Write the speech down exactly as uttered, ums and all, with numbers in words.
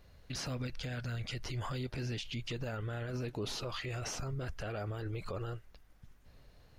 ثابت کردند که تیم‌های پزشکی که در معرض گستاخی هستند بدتر عمل می‌کنند.